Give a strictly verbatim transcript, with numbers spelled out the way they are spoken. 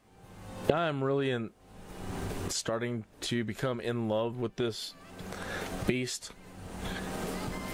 I'm really in, starting to become in love with this beast.